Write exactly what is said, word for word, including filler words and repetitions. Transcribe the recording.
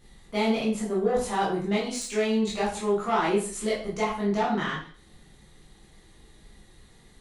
Then into the water, with many strange guttural cries, slipped the deaf and dumb man.